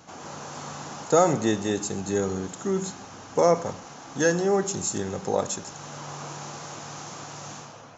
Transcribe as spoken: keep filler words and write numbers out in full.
там где детям делают cut папа я не очень сильно плачет